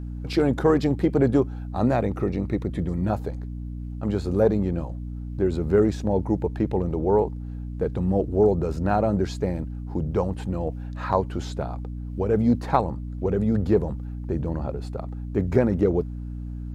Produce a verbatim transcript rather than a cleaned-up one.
what you're encouraging people to do. I'm not encouraging people to do nothing. I'm just letting you know there's a very small group of people in the world that the world does not understand, who don't know how to stop. Whatever you tell them, whatever you give them, they don't know how to stop. They're gonna get what